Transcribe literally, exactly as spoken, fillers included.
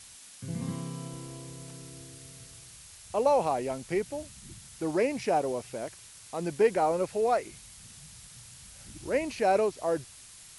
Aloha, young people. The rain shadow effect on the Big Island of Hawaii. Rain shadows are